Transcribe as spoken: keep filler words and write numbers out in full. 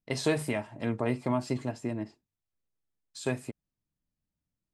Es Suecia, el país que más islas tienes. Suecia.